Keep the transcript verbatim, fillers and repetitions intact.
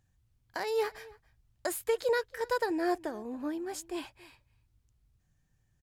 いや、素敵な方だなと思いまして。